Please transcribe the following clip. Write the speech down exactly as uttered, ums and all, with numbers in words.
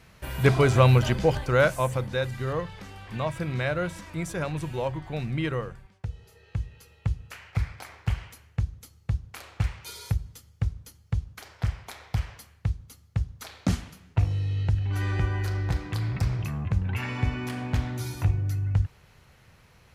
Depois vamos de Portrait of a Dead Girl, Nothing Matters e encerramos o bloco com Mirror.